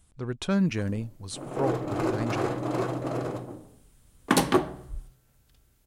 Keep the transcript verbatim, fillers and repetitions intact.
The return journey was fraught with danger.